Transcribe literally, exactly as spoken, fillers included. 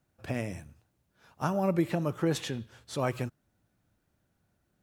pain. I want to become a Christian so I can